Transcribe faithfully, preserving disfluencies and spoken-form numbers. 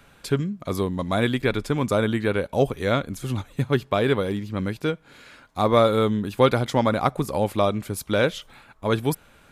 Tim, also meine League hatte Tim und seine League hatte auch er. Inzwischen habe ich beide, weil er die nicht mehr möchte. Aber ähm, ich wollte halt schon mal meine Akkus aufladen für Splash, aber ich wusste